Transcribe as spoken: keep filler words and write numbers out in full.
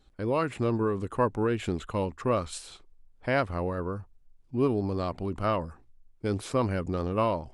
A large number of the corporations called trusts have, however, little monopoly power, and some have none at all.